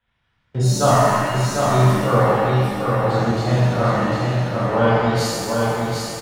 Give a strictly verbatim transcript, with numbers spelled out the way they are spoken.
His son, his son, Eve Earl, Eve Earl was a lieutenant colonel, lieutenant colonel, Royal East, Royal East.